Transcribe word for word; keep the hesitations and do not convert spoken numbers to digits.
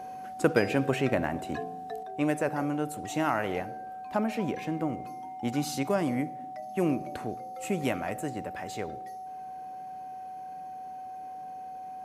这本身不是一个难题，因为在他们的祖先而言，他们是野生动物，已经习惯于用土去掩埋自己的排泄物。